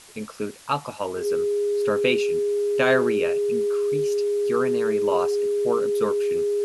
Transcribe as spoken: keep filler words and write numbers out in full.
include alcoholism, starvation, diarrhea, increased urinary loss, and poor absorption,